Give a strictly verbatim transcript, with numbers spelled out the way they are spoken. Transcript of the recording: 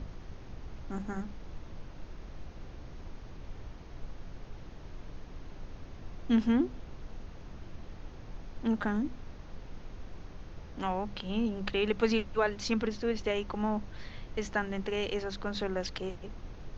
Ajá. Ujú. Ok. Ok, increíble. Pues igual siempre estuviste ahí como estando entre esas consolas que